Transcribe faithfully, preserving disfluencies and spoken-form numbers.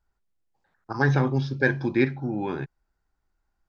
Há mais algum superpoder que o,